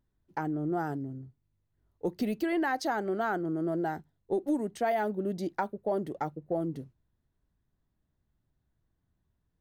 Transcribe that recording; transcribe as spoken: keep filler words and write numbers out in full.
anụnụ anụnụ. Okirikiri na-acha anụnụ anụnụ nọ n'okpuru triangle dị akwụkwọ ndụ akwụkwọ ndụ.